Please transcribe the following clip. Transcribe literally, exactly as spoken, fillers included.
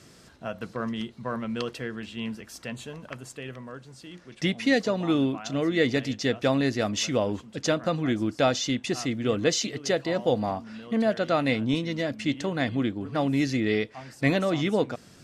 Uh, the Burma, Burma military regime's extension of the state of emergency, which ဒီဖြစ်အကြောင်းမလို့ကျွန်တော်တို့ရဲ့ရည်တည်ချက်ပြောင်းလဲစရာမရှိပါဘူးအကြမ်းဖက်မှုတွေကိုတာရှည်ဖြစ်စေပြီးတော့လက်ရှိအကြက်တဲပေါ်မှာမျှမျှတတနဲ့ငြင်းငြင်းချင်းအဖြစ်ထုတ်နိုင်မှုတွေကိုနှောင့်နှေးစေတဲ့နိုင်ငံတော်ရေးပေါ်